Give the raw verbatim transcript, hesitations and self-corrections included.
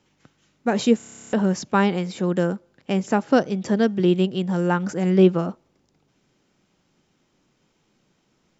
but she fractured her spine and shoulder and suffered internal bleeding in her lungs and liver